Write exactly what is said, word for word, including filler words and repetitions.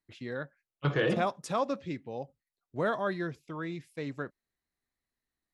here. Okay. Tell tell the people, where are your three favorite